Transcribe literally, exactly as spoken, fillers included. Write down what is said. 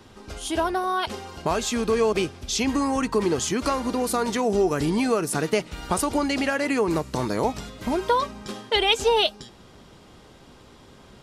知らない。毎週土曜日、新聞折り込みの週刊不動産情報がリニューアルされてパソコンで見られるようになったんだよ。本当？嬉しい。